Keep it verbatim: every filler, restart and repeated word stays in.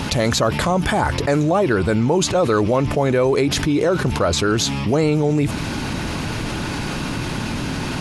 Tanks are compact and lighter than most other one point oh H P air compressors, weighing only